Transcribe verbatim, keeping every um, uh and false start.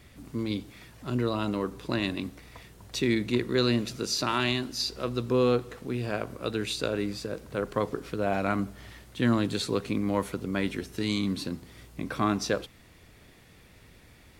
Me underline the word planning. To get really into the science of the book, we have other studies that, that are appropriate for that. I'm generally just looking more for the major themes and, and concepts.